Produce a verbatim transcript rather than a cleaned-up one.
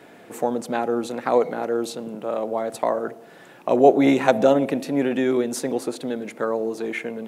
Performance matters and how it matters and uh, why it's hard. Uh, what we have done and continue to do in single system image parallelization and